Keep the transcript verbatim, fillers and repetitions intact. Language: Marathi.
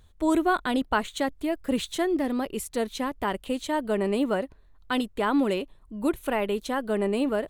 पूर्व आणि पाश्चात्य ख्रिश्चन धर्म ईस्टरच्या तारखेच्या गणनेवर आणि त्यामुळे गुड फ्रायडेच्या गणनेवर